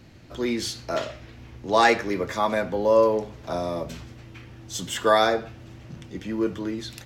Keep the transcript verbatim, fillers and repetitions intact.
Please uh, like, leave a comment below, um, subscribe if you would please.